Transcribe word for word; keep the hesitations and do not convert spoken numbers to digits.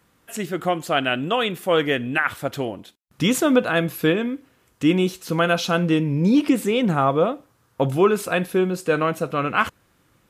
Herzlich willkommen zu einer neuen Folge Nachvertont. Diesmal mit einem Film, den ich zu meiner Schande nie gesehen habe, obwohl es ein Film ist, der neunzehnhundertneunundachtzig